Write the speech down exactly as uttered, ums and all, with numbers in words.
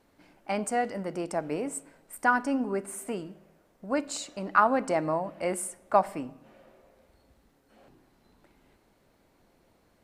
entered in the database starting with C, which in our demo is coffee.